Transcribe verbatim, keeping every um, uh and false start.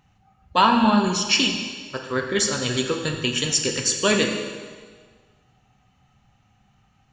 Palm oil is cheap, but workers on illegal plantations get exploited.